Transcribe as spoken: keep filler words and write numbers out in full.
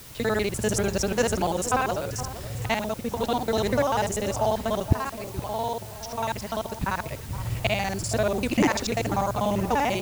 curated system of all the silos. And what people don't really realize is it's all about the packing. We all try to help with packing. And so we can actually get in our own way.